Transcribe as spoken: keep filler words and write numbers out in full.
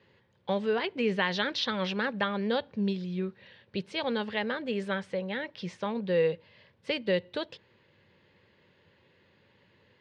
On veut être des agents de changement dans notre milieu. Puis, tu sais, on a vraiment des enseignants qui sont de, tu sais, de toutes